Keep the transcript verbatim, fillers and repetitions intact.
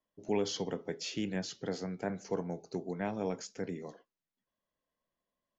Cúpula sobre petxines presentant forma octogonal a l'exterior.